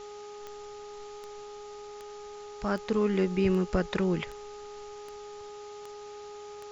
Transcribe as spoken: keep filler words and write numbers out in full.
патруль любимый патруль